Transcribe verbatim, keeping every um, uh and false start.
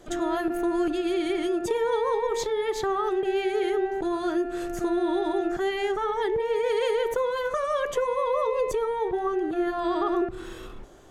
传福音救世上灵魂，从黑暗里